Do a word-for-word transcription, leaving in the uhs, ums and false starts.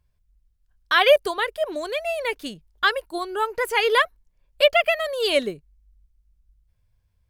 আরে, তোমার কি মনে নেই নাকি আমি কোন রংটা চাইলাম? এটা কেন নিয়ে এলে?